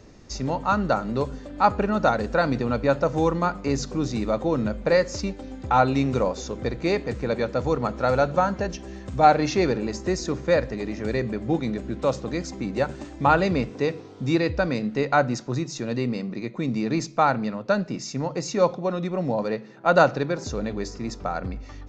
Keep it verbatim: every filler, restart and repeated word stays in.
andando a prenotare tramite una piattaforma esclusiva con prezzi all'ingrosso. Perché? Perché la piattaforma Travel Advantage va a ricevere le stesse offerte che riceverebbe Booking piuttosto che Expedia, ma le mette direttamente a disposizione dei membri, che quindi risparmiano tantissimo e si occupano di promuovere ad altre persone questi risparmi.